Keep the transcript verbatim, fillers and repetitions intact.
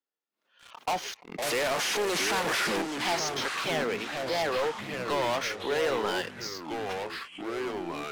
Of there are fully functional passenger carry, narrow gauge rail lines.